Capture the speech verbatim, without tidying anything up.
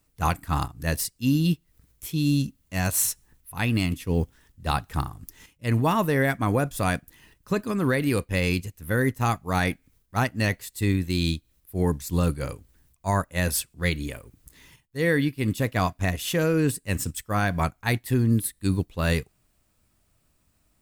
dot com. That's E T S financial dot com. And while they're at my website, click on the radio page at the very top right, right next to the Forbes logo, R S Radio. There you can check out past shows and subscribe on iTunes, Google Play,